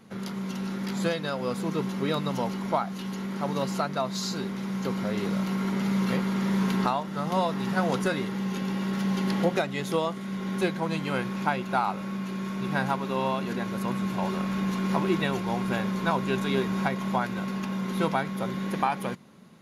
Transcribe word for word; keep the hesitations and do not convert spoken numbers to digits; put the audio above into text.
所以呢，我的速度不用那么快，差不多三到四就可以了。OK， 好，然后你看我这里，我感觉说这个空间有点太大了。你看，差不多有两个手指头了，差不多一点五公分。那我觉得这有点太宽了，所以我把它转，再把它转。